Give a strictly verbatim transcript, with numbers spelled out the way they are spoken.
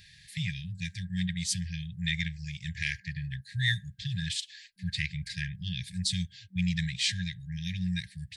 feel that they're going to be somehow negatively impacted in their career or punished for taking time off. And so we need to make sure that we're modeling that for